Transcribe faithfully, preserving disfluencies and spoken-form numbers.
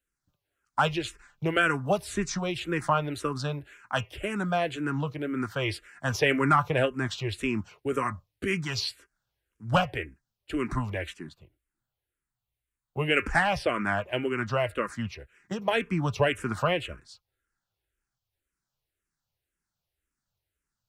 I just, no matter what situation they find themselves in, I can't imagine them looking them in the face and saying, we're not going to help next year's team with our biggest weapon to improve next year's team. We're going to pass on that, and we're going to draft our future. It might be what's right for the franchise.